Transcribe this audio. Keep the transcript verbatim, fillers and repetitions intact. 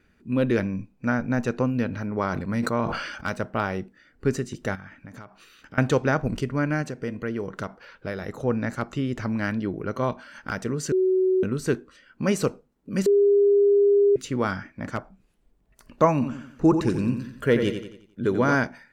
เมื่อเดือนน น่าจะต้นเดือนธันวาหรือไม่ก็อาจจะปลายพฤศจิกายนนะครับอันจบแล้วผมคิดว่าน่าจะเป็นประโยชน์กับหลายๆคนนะครับที่ทำงานอยู่แล้วก็อาจจะรู้สึกรู้สึกไม่สดไม่ชีวานะครับต้องพูดถึงเครดิตหรือว่า